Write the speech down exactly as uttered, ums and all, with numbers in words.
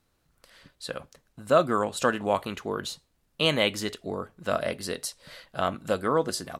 So, the girl started walking towards an exit or the exit. Um, the girl, this is now